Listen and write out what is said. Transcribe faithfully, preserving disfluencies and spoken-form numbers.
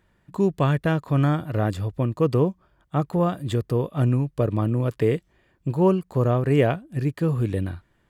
ᱩᱱᱠᱩ ᱯᱟᱦᱴᱟ ᱠᱷᱚᱱᱟᱜ ᱨᱟᱡᱽᱦᱚᱯᱚᱱ ᱠᱚᱫᱚ ᱟᱠᱚᱣᱟᱜ ᱡᱚᱛᱚ ᱚᱱᱩᱼᱯᱚᱨᱢᱟᱱᱩ ᱟᱛᱮ ᱜᱳᱞ ᱠᱚᱨᱟᱣ ᱨᱮᱭᱟᱜ ᱨᱤᱠᱟᱹ ᱦᱩᱭ ᱞᱮᱱᱟ ᱾